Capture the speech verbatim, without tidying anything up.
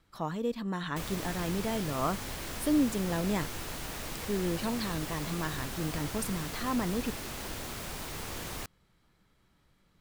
ขอให้ได้ทำมาหากินอะไรไม่ได้หรอซึ่งจริงๆแล้วเนี่ยคือช่องทางการทำมาหากินการโฆษณาถ้ามันไม่ผิด